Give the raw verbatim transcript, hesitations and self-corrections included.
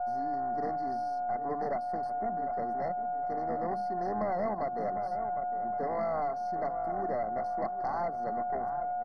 de grandes aglomerações públicas, né? Querendo ou não, o cinema é uma delas. Então a assinatura na sua casa, no